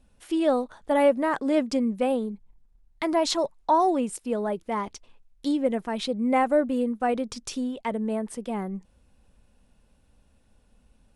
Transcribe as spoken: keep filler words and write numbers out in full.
feel that I have not lived in vain, and I shall always feel like that, even if I should never be invited to tea at a manse again.